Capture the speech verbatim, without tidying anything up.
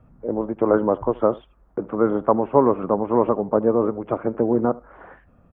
hemos dicho las mismas cosas, entonces estamos solos, estamos solos acompañados de mucha gente buena